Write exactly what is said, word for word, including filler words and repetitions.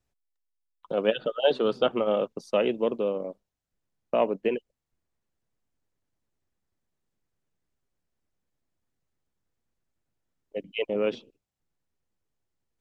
طب يا اخي ماشي، بس احنا في الصعيد برضه صعب الدنيا. الدنيا يا باشا.